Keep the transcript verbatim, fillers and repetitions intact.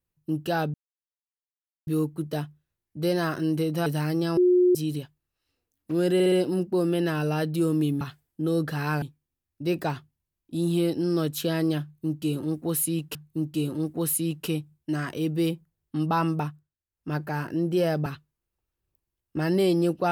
nke Abeokuta dị na ndịda anyanwụ Naịjirịa, nwere mkpa omenala dị omimi n'oge agha, dịka ihe nnọchianya nke nkwụsi ike nke nkwụsi ike na ebe mgbamba maka ndị Egba, ma na-enyekwa